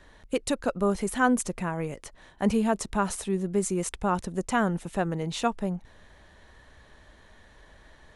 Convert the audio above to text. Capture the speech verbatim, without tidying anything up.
It took up both his hands to carry it, and he had to pass through the busiest part of the town for feminine shopping.